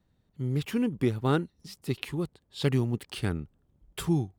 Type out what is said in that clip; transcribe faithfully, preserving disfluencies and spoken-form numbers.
مےٚ چھنہٕ بیہوان ز ژےٚ کھیوتھ سڑیومت کھین۔ تھُو!